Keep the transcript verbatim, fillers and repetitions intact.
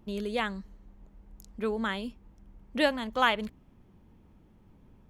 นี้หรือยังรู้ไหมเรื่องนั้นกลายเป็น